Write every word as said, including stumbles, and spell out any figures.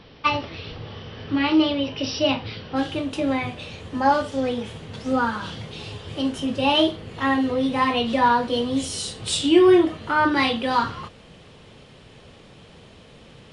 Hi, my name is Kashif. Welcome to my monthly vlog. And today um, we got a dog and he's chewing on my dog.